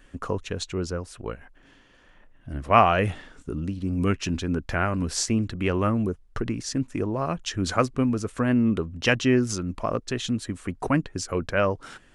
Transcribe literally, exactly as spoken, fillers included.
in Colchester as elsewhere. And if I, the leading merchant in the town, was seen to be alone with pretty Cynthia Larch, whose husband was a friend of judges and politicians who frequent his hotel,